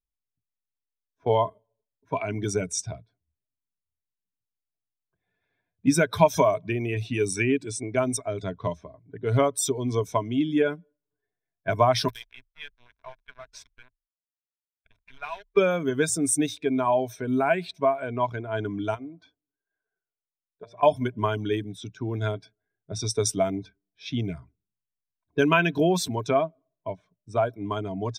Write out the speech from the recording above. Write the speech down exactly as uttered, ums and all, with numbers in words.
vor, vor allem gesetzt hat. Dieser Koffer, den ihr hier seht, ist ein ganz alter Koffer. Der gehört zu unserer Familie. Er war schon hier, wo ich aufgewachsen bin. Ich glaube, wir wissen es nicht genau, vielleicht war er noch in einem Land, das auch mit meinem Leben zu tun hat. Das ist das Land China. Denn meine Großmutter, auf Seiten meiner Mutter,